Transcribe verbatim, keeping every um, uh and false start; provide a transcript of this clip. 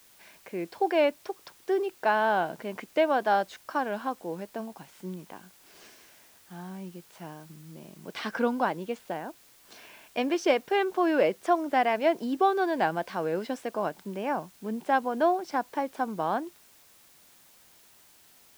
그 톡에 톡톡 뜨니까 그냥 그때마다 축하를 하고 했던 것 같습니다. 아 이게 참 네 뭐 다 그런 거 아니겠어요? 엠비씨 에프엠포유 애청자라면 이 번호는 아마 다 외우셨을 것 같은데요. 문자 번호 샵 팔천 번